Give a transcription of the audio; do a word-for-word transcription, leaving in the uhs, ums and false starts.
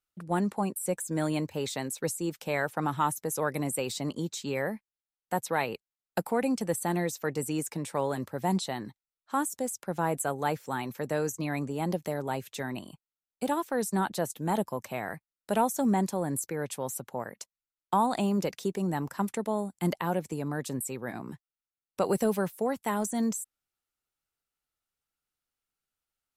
one point six million patients receive care from a hospice organization each year? That's right. According to the Centers for Disease Control and Prevention, hospice provides a lifeline for those nearing the end of their life journey. It offers not just medical care, but also mental and spiritual support, all aimed at keeping them comfortable and out of the emergency room. But with over four thousand